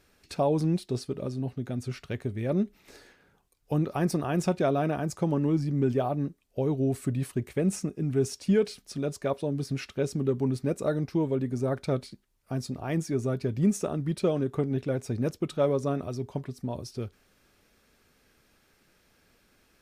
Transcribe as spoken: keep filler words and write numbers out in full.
Das wird also noch eine ganze Strecke werden. Und eins und eins hat ja alleine eins Komma null sieben Milliarden Euro für die Frequenzen investiert. Zuletzt gab es auch ein bisschen Stress mit der Bundesnetzagentur, weil die gesagt hat, eins und eins, ihr seid ja Diensteanbieter und ihr könnt nicht gleichzeitig Netzbetreiber sein, also kommt jetzt mal aus der